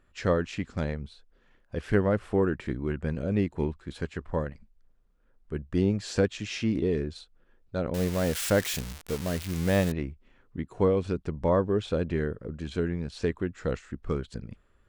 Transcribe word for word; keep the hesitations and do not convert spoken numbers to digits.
charge she claims, I fear my fortitude would have been unequal to such a parting. But being such as she is, not only my affection, but my humanity recoils at the barbarous idea of deserting the sacred trust reposed in me.